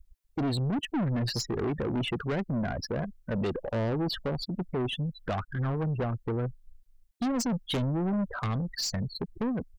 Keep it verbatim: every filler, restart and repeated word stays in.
It is much more necessary that we should recognize that, amid all his falsifications, doctrinal and jocular, he has a genuine comic sense of humor.